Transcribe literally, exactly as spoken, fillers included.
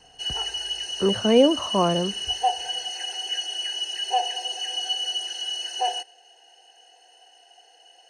Михаил Харин.